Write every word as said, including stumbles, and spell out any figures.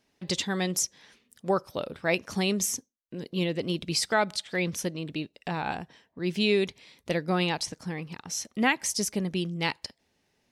determines workload, right? Claims, you know, that need to be scrubbed, claims that need to be uh, reviewed, that are going out to the clearinghouse. Next is going to be net